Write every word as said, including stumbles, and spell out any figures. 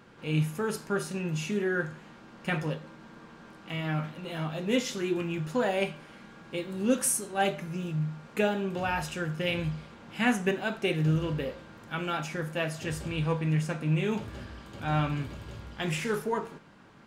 a first-person shooter template. And now, initially, when you play, it looks like the gun blaster thing has been updated a little bit. I'm not sure if that's just me hoping there's something new. Um, I'm sure for